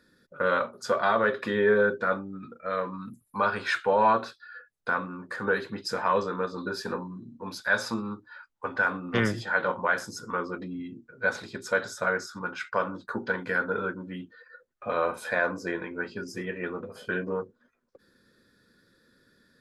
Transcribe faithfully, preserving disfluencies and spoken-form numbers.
äh, zur Arbeit gehe, dann ähm, mache ich Sport, dann kümmere ich mich zu Hause immer so ein bisschen um, ums Essen und dann nutze mhm. ich halt auch meistens immer so die restliche Zeit des Tages zum Entspannen. Ich gucke dann gerne irgendwie äh, Fernsehen, irgendwelche Serien oder Filme.